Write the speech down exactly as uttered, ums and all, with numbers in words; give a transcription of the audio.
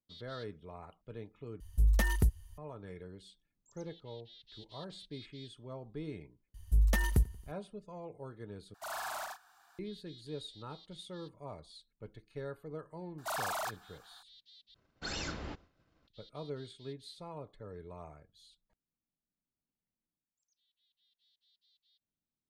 varied lot, but include pollinators critical to our species' well-being. As with all organisms, these exist not to serve us, but to care for their own self-interests. But others lead solitary lives.